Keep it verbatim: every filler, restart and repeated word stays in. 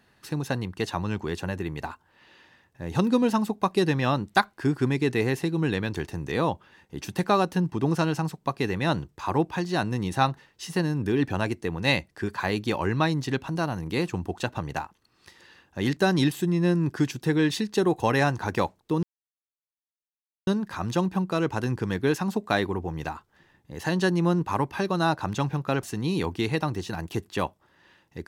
세무사님께 자문을 구해 전해드립니다. 현금을 상속받게 되면 딱 그 금액에 대해 세금을 내면 될 텐데요. 주택과 같은 부동산을 상속받게 되면 바로 팔지 않는 이상 시세는 늘 변하기 때문에 그 가액이 얼마인지를 판단하는 게 좀 복잡합니다. 일단 일 순위는 그 주택을 실제로 거래한 가격 또는 감정평가를 받은 금액을 상속가액으로 봅니다. 사연자님은 바로 팔거나 감정평가를 쓰니 여기에 해당되진 않겠죠.